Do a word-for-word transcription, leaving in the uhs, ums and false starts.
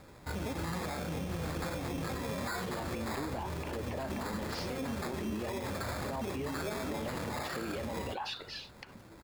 La pintura retrata una escena cotidiana propia de l'època sevillana de Velázquez.